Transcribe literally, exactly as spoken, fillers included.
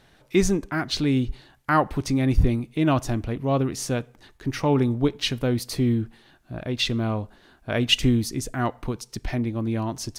isn't actually outputting anything in our template. Rather, it's uh, controlling which of those two uh, H T M L uh, H twos is output depending on the answer